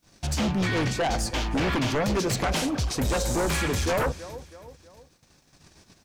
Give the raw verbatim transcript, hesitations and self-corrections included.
T B H S, where you can join the discussion, suggest builds for the show,